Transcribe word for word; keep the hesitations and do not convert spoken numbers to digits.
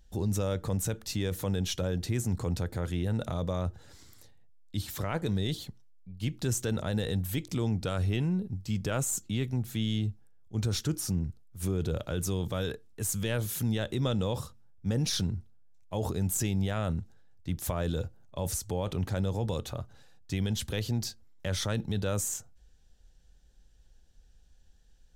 unser Konzept hier von den steilen Thesen konterkarieren, aber ich frage mich, gibt es denn eine Entwicklung dahin, die das irgendwie unterstützen würde? Also, weil es werfen ja immer noch Menschen, auch in zehn Jahren, die Pfeile aufs Board und keine Roboter. Dementsprechend erscheint mir das